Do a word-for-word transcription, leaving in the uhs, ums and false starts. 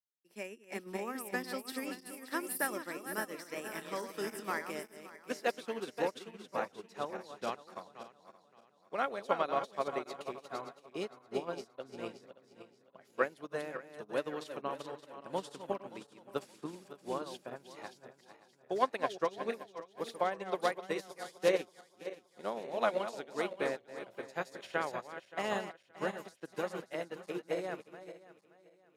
Cake and more special treats. Come celebrate Mother's Day at Whole Foods Market. This episode is brought to you by Hotels dot com. When I went on my last holiday to Cape Town, it was amazing. My friends were there, the weather was phenomenal, and most importantly, the food was fantastic. But one thing I struggled with was finding the right place to stay. You know, all I want is a great bed, a fantastic shower, and breakfast that doesn't end at eight a.m.